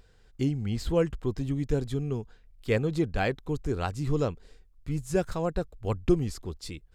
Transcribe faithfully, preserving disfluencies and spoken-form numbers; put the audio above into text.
এই miss world প্রতিযোগিতার জন্য কেন যে ডায়েট করতে রাজি হলাম, পিৎজা খাওয়াটা বড্ড মিস করছি।